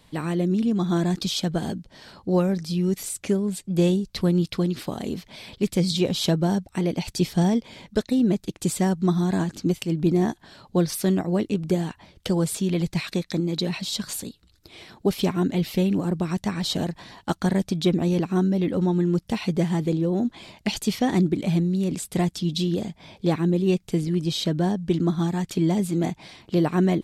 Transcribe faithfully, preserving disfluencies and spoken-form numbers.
العالمي لمهارات الشباب World Youth Skills Day ألفين وخمسة وعشرين لتشجيع الشباب على الاحتفال بقيمة اكتساب مهارات مثل البناء والصنع والإبداع كوسيلة لتحقيق النجاح الشخصي. وفي عام ألفين وأربعة عشر أقرت الجمعية العامة للأمم المتحدة هذا اليوم احتفاء بالأهمية الاستراتيجية لعملية تزويد الشباب بالمهارات اللازمة للعمل